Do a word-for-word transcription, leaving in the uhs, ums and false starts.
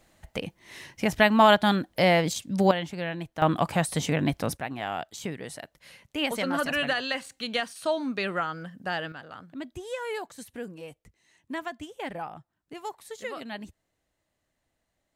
Så jag sprang maraton eh, våren tjugonitton och hösten tjugonitton sprang jag Tjurhuset. Det och sen hade du det där läskiga zombie run däremellan. Ja, men det har jag också sprungit. När var det då? Det var också tjugonitton.